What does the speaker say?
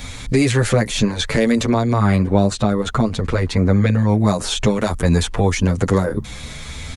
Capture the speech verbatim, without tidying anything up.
These reflections came into my mind whilst I was contemplating the mineral wealth stored up in this portion of the globe.